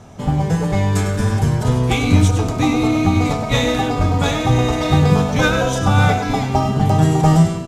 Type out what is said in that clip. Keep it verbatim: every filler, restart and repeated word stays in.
He used to be